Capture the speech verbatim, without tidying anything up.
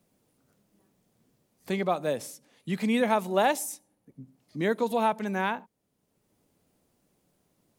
Think about this. You can either have less, miracles will happen in that,